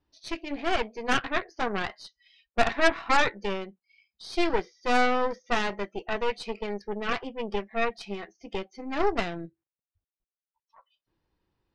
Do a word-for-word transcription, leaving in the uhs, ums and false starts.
chicken head did not hurt so much, but her heart did. She was so sad that the other chickens would not even give her a chance to get to know them.